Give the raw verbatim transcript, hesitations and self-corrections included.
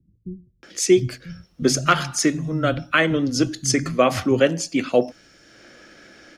Bis achtzehnhunderteinundsiebzig war Florenz die Hauptstadt.